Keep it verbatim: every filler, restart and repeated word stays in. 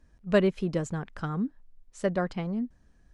"But if he does not come?" said D'Artagnan.